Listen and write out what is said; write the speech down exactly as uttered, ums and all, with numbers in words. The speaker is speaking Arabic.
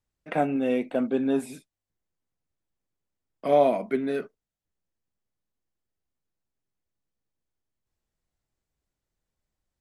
كان كان بالنسبة اه بالن...